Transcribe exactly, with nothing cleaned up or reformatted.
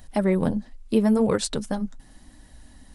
Everyone, even the worst of them.